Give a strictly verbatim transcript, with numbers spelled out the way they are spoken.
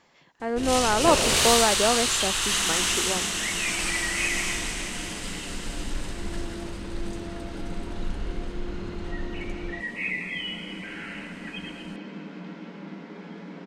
I don't know lah, a lot of people right, they all very selfish minded one.